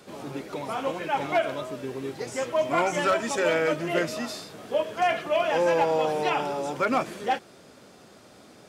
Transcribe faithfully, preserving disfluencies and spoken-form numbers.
C'est des camps. Comment ça va se dérouler? Non, on vous a dit c'est du vingt-six au vingt-neuf.